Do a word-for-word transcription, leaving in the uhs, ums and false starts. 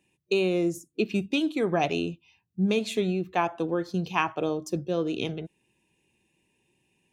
is if you think you're ready, make sure you've got the working capital to build the inventory.